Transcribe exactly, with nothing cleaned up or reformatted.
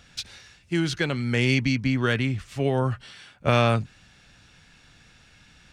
he was going to maybe be ready for uh,